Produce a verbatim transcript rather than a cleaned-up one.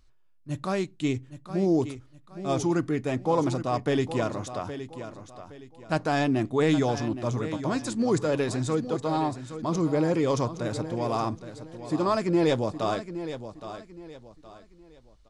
Ne kaikki, ne kaikki muut ne kaikki, suurin piirtein kolmesataa pelikierrosta tätä ennen, kun ei ole osunut tasuripappa. Mä itse asiassa muistan edellisen, se oli, tota, mä asuin vielä eri osoitteessa tuolla, siitä on ainakin neljä vuotta aikaa.